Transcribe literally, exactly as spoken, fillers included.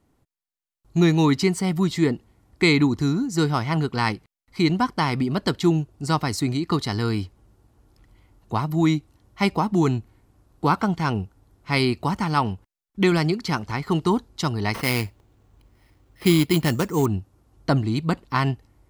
Người ngồi trên xe vui chuyện, kể đủ thứ rồi hỏi han ngược lại, khiến bác Tài bị mất tập trung do phải suy nghĩ câu trả lời. Quá vui hay quá buồn, quá căng thẳng hay quá thả lỏng đều là những trạng thái không tốt cho người lái xe. Khi tinh thần bất ổn, tâm lý bất an